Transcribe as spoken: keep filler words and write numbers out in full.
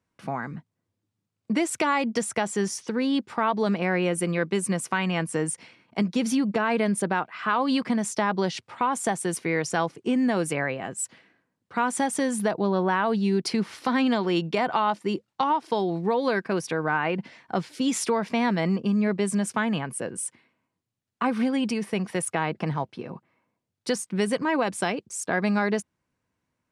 form. This guide discusses three problem areas in your business finances and gives you guidance about how you can establish processes for yourself in those areas. Processes that will allow you to finally get off the awful roller coaster ride of feast or famine in your business finances. I really do think this guide can help you. Just visit my website, Starving Artist.